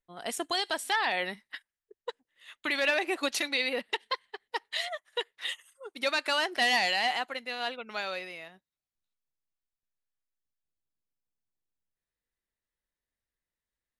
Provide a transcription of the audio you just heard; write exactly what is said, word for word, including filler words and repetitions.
Eso puede pasar. Primera vez que escucho en mi vida. Yo me acabo de enterar, ¿eh? He aprendido algo nuevo hoy día.